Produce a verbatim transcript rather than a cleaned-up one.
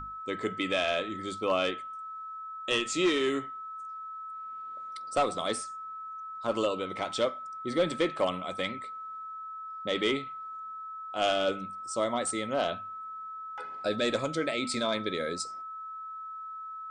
that could be there. You could just be like, it's you. So that was nice. Had a little bit of a catch-up. He's going to VidCon, I think. Maybe. Um, so I might see him there. I've made one hundred eighty-nine videos.